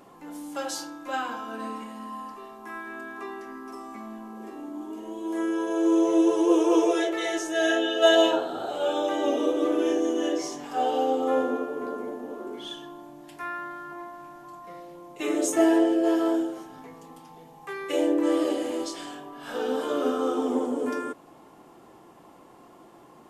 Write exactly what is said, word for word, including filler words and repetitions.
fuss about it. Ooh, and is there love in this house? Is there love in this house?